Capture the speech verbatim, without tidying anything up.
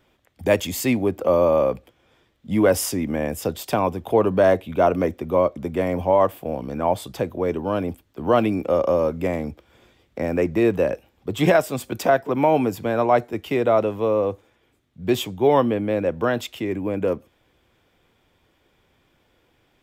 that you see with uh, U S C, man. Such a talented quarterback. You got to make the go the game hard for him, and also take away the running the running uh, uh, game. And they did that. But you had some spectacular moments, man. I like the kid out of uh, Bishop Gorman, man, that Branch kid who ended up